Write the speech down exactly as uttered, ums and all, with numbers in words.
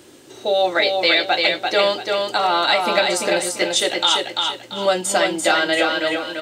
hole right hole there, right but there, I but don't, don't, uh, I think I'm just uh, gonna stitch it up, up once I'm done. I don't know